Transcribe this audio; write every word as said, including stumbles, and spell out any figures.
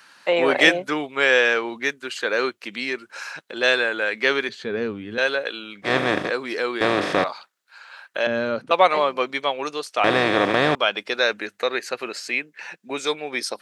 ايوه ايه. وجده ما وجده الشرقاوي الكبير. لا لا لا جابر الشرقاوي، لا لا الجامد قوي قوي قوي الصراحه. آه طبعا هو ايوه بيبقى مولود وسط عائله اجراميه، وبعد كده بيضطر يسافر الصين. جوز امه بيسافر